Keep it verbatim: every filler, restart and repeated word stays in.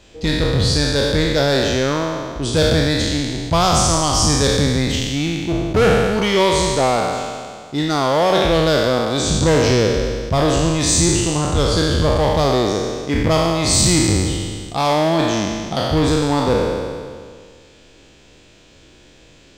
oitenta por cento depende da região, os dependentes químicos passam a ser dependentes químicos por curiosidade. E na hora que nós levamos esse projeto para os municípios, como nós trouxemos para Fortaleza, e para municípios aonde a coisa não anda